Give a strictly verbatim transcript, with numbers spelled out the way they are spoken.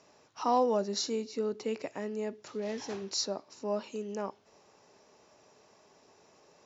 How was she to take any presents for him now?